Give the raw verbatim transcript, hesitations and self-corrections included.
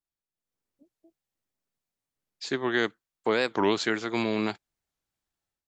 Sí, porque puede producirse como una